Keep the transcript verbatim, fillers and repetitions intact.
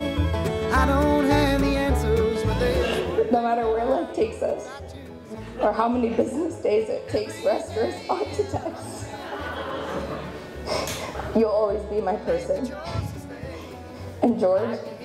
I don't have the answers, but they... No matter where life takes us, or how many business days it takes for us to respond to texts, you'll always be my person. And George,